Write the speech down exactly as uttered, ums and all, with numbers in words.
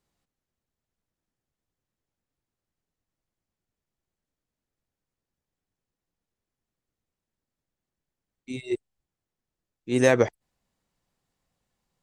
في في لعبة